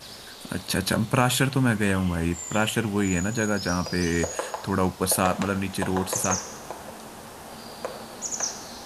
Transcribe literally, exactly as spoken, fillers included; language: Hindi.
अच्छा अच्छा, पराशर तो मैं गया हूँ भाई। पराशर वही है ना जगह जहाँ पे थोड़ा ऊपर सात, मतलब नीचे रोड से सात।